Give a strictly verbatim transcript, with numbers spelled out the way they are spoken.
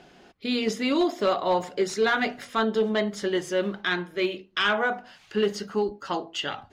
He is the author of Islamic Fundamentalism and the Arab Political Culture.